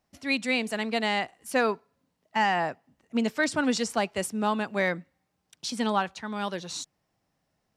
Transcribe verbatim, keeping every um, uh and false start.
Three dreams, and I'm gonna, so, uh, I mean, the first one was just like this moment where she's in a lot of turmoil. There's a